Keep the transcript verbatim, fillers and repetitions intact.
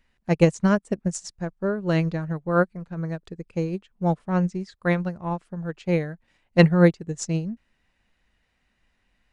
"I guess not," said Missus Pepper, laying down her work and coming up to the cage, while Phronsie, scrambling off from her chair, and hurried to the scene.